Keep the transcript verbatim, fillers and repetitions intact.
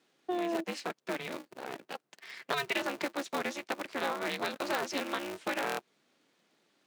muy satisfactorio, la verdad. No mentiras, aunque pues pobrecita, porque la bebé igual, o sea, si el man fuera